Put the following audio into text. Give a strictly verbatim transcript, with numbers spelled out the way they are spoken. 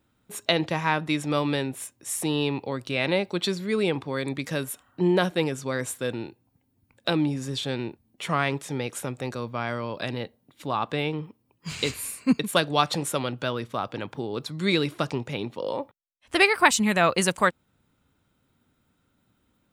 and to have these moments seem organic, which is really important because nothing is worse than a musician trying to make something go viral and it flopping. It's it's like watching someone belly flop in a pool. It's really fucking painful. The bigger question here, though, is, of course,